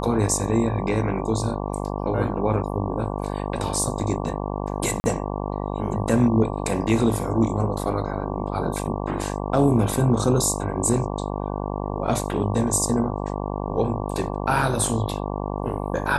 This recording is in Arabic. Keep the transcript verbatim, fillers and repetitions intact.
قرية سرية جاية من جوزها هو اللي ايوه ورا الفيلم ده. اتعصبت جدا جدا، مم. الدم كان بيغلي في عروقي وانا بتفرج على على الفيلم. اول ما الفيلم خلص انا نزلت وقفت قدام السينما وقمت بأعلى صوتي، مم. بأعلى